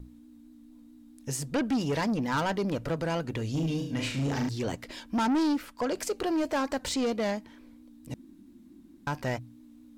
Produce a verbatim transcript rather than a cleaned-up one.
Zblbý ranní nálady mě probral kdo jiný než můj Andílek. Mami, v kolik si pro mě táta přijede? Táte,